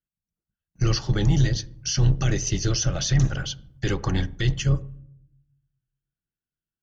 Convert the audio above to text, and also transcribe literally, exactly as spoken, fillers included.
Los juveniles son parecidos a las hembras, pero con el pecho